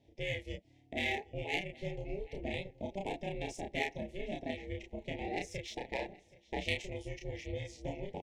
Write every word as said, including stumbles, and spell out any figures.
teve é, um Eric indo muito bem. Eu tô batendo nessa tecla vídeo atrás de vídeo porque merece ser destacado. A gente nos últimos meses deu muita